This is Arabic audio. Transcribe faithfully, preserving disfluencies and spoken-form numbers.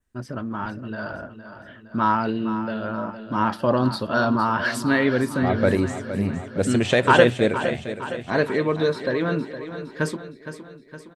مثلا مع ال مع ال مع فرنسا، آه مع اسمها ايه، باريس سان مع جيرمان. باريس. مم. بس مم. مش شايفه شايل عارف فرق. عارف عارف ايه برضو يا اسطى، تقريبا كاسو